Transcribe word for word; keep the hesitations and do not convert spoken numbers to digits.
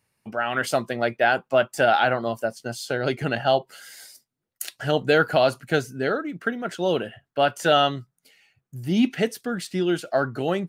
Brown or something like that. But uh, I don't know if that's necessarily going to help help their cause because they're already pretty much loaded. But um, the Pittsburgh Steelers are going